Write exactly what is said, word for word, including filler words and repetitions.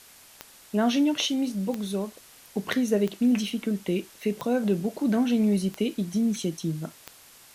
L'ingénieur-chimiste Bogzov, aux prises avec mille difficultés, fait preuve de beaucoup d'ingéniosité et d'initiative.